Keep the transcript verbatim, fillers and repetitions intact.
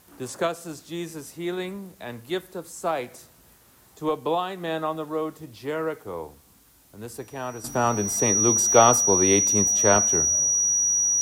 discusses Jesus' healing and gift of sight to a blind man on the road to Jericho. And this account is found in Saint Luke's Gospel, the eighteenth chapter.